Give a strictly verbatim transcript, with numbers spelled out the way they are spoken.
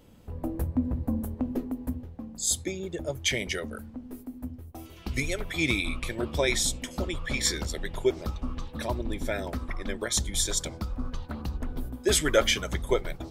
Speed of changeover. The M P D can replace twenty pieces of equipment commonly found in a rescue system. This reduction of equipment